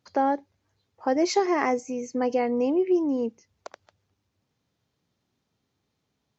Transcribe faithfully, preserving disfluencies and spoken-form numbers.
داد. پادشاه عزیز مگر نمیبینید؟